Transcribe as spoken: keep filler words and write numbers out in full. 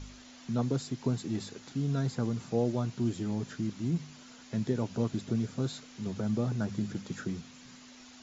Number sequence is three nine seven four one two zero three B and date of birth is twenty-first November nineteen fifty-three.